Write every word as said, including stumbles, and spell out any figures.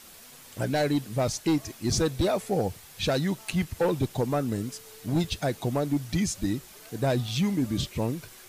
And I read verse eight. He said, therefore shall you keep all the commandments which I command you this day, that you may be strong